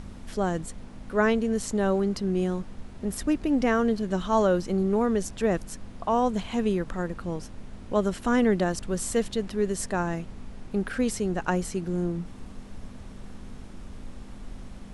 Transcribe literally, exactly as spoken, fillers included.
Floods, grinding the snow into meal, and sweeping down into the hollows in enormous drifts all the heavier particles, while the finer dust was sifted through the sky, increasing the icy gloom.